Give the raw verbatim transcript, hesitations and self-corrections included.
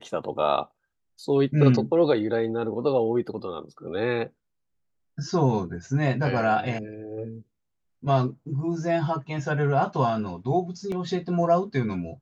きたとか、そういったところが由来になることが多いってことなんですけどね。そうですね。だから、えー、まあ、偶然発見される、あとはあの動物に教えてもらうというのも